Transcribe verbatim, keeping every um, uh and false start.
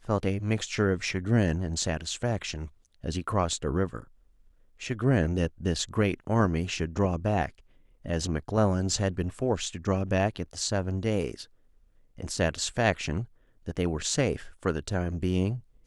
felt a mixture of chagrin and satisfaction as he crossed the river. Chagrin that this great army should draw back, as McClellan's had been forced to draw back at the Seven Days, and satisfaction that they were safe for the time being